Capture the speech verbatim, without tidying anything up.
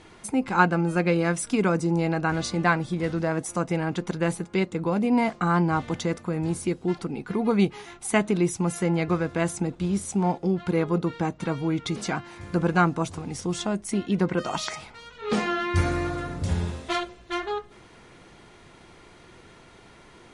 Adam Zagajevski rođen je na današnji dan hiljadu devetsto četrdeset pete. godine, a na početku emisije Kulturni krugovi setili smo se njegove pesme Pismo u prevodu Petra Vujčića. Dobar dan, poštovani slušalci, i dobrodošli.